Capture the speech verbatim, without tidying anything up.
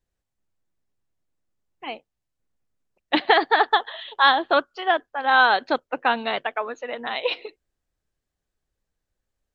はい。あ、そっちだったら、ちょっと考えたかもしれない。